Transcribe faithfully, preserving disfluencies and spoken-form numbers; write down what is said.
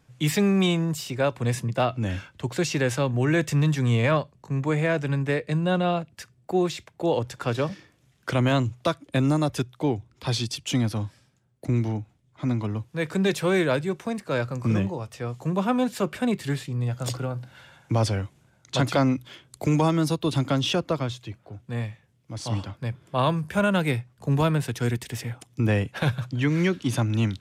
이승민 씨가 보냈습니다. 네. 독서실에서 몰래 듣는 중이에요. 공부해야 되는데 엔나나 듣고 싶고 어떡하죠? 그러면 딱 엔나나 듣고 다시 집중해서 공부하는 걸로. 네, 근데 저희 라디오 포인트가 약간 그런 네. 것 같아요. 공부하면서 편히 들을 수 있는 약간 그런. 맞아요. 잠깐 맞죠? 공부하면서 또 잠깐 쉬었다 갈 수도 있고. 네, 맞습니다. 어, 네, 마음 편안하게 공부하면서 저희를 들으세요. 네, 육육이삼 님